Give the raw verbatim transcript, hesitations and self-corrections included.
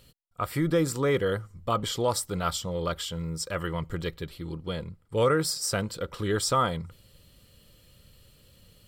A few days later, Babiš lost the national elections everyone predicted he would win. Voters sent a clear sign.